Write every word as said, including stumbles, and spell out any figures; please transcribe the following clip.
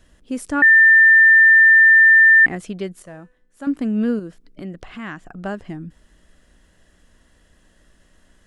He stopped. As he did so, something moved in the path above him.